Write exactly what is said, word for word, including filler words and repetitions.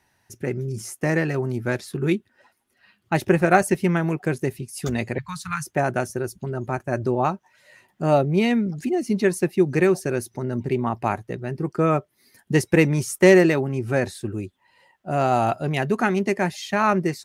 despre misterele universului. Aș prefera să fie mai mult cărți de ficțiune. Cred că o să las pe Ada să răspundă în partea a doua. Mie vine sincer să fiu greu să răspund în prima parte, pentru că despre misterele universului îmi aduc aminte că așa am descoperit